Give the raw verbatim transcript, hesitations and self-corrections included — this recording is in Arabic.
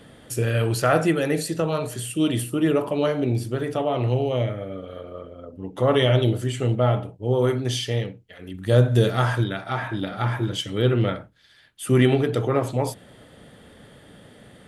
س- وساعات يبقى نفسي طبعا في السوري. السوري رقم واحد بالنسبة لي طبعا هو بروكار، يعني مفيش من بعده، هو وابن الشام. يعني بجد أحلى أحلى أحلى شاورما سوري ممكن تاكلها في مصر.